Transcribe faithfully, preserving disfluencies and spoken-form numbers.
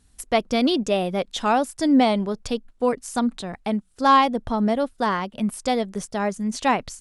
Expect any day that Charleston men will take Fort Sumter and fly the Palmetto flag instead of the Stars and Stripes.